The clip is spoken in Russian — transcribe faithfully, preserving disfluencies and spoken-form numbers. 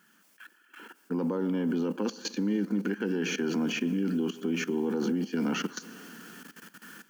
Глобальная безопасность имеет непреходящее значение для устойчивого развития наших стран.